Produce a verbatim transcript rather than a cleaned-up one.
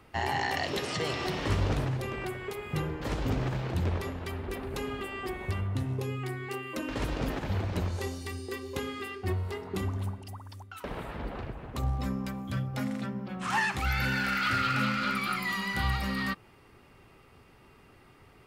bad thing.